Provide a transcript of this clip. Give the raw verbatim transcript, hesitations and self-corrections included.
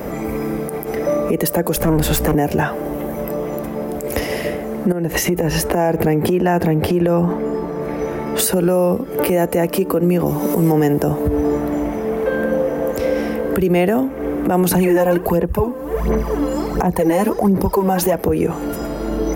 y te está costando sostenerla. No necesitas estar tranquila, tranquilo, solo quédate aquí conmigo un momento. Primero vamos a ayudar al cuerpo a tener un poco más de apoyo.